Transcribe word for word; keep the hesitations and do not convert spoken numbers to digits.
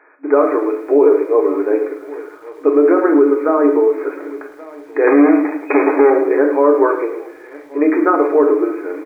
The Dodger was boiling over with anger, but Montgomery was a valuable assistant, steady, capable, and hard-working, and he could not afford to lose him.